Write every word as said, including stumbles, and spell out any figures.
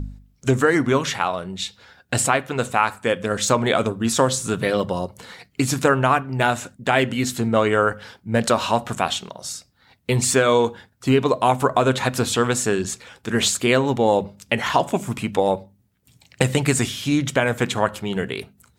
The very real challenge, aside from the fact that there are so many other resources available, is that there are not enough diabetes familiar mental health professionals. And so to be able to offer other types of services that are scalable and helpful for people, I think is a huge benefit to our community.